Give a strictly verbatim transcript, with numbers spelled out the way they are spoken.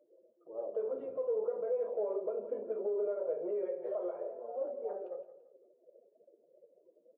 waaw te ku ci photo kat da ngay xool ban filtre moo gën a rafet nii rek di fallaxe